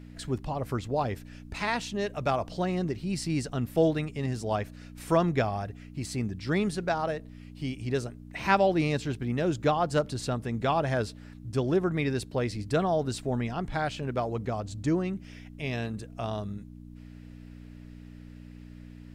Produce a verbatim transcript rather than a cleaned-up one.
with Potiphar's wife, passionate about a plan that he sees unfolding in his life from God. He's seen the dreams about it. He, he doesn't have all the answers, but he knows God's up to something. God has delivered me to this place. He's done all of this for me. I'm passionate about what God's doing. And um,